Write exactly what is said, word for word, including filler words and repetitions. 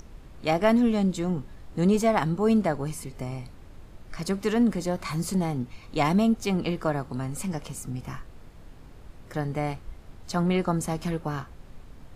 야간 훈련 중 눈이 잘 안 보인다고 했을 때 가족들은 그저 단순한 야맹증일 거라고만 생각했습니다. 그런데 정밀 검사 결과